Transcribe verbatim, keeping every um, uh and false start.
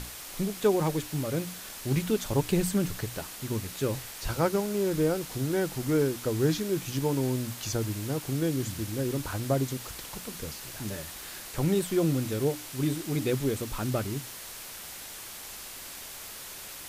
궁극적으로 하고 싶은 말은 우리도 저렇게 했으면 좋겠다 이거겠죠. 자가격리에 대한 국내 국외 그러니까 외신을 뒤집어 놓은 기사들이나 국내 뉴스들이나 이런 반발이 좀 컸던 때였습니다. 네. 격리 수용 문제로 우리 우리 내부에서 반발이